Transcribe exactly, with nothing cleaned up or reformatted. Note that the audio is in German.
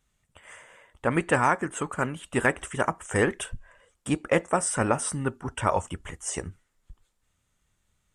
Damit der Hagelzucker nicht direkt wieder abfällt, gib etwas zerlassene Butter auf die Plätzchen.